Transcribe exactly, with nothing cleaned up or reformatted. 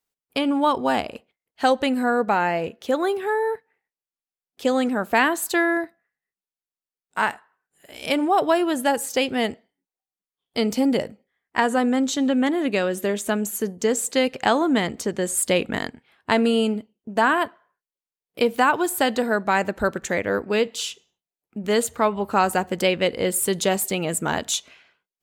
In what way? Helping her by killing her? Killing her faster? I, in what way was that statement intended? As I mentioned a minute ago, is there some sadistic element to this statement? I mean, that, if that was said to her by the perpetrator, which this probable cause affidavit is suggesting as much,